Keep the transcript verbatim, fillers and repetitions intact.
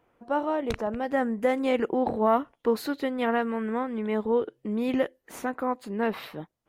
La parole est à Madame Danielle Auroi, pour soutenir l'amendement numéro mille cinquante-neuf.